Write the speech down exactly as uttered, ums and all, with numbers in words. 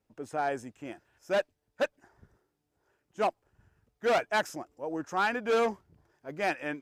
up as high as you can. Set, hit, jump. Good, excellent. What we're trying to do, again, and